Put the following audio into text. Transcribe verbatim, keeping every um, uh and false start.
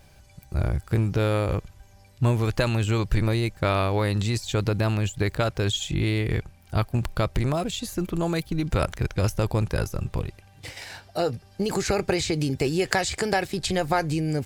Când mă învârteam în jurul primăriei ca O N G și o dădeam în judecată și acum ca primar și sunt un om echilibrat. Cred că asta contează în politică. Uh, Nicușor, președinte, e ca și când ar fi cineva din